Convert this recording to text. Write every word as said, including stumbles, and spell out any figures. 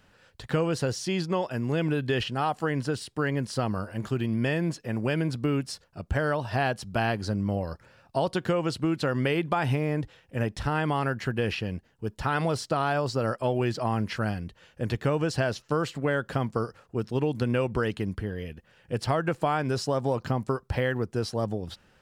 Tecovas has seasonal and limited edition offerings this spring and summer, including men's and women's boots, apparel, hats, bags, and more. All Tecovas boots are made by hand in a time-honored tradition with timeless styles that are always on trend. And Tecovas has first wear comfort with little to no break-in period. It's hard to find this level of comfort paired with this level of...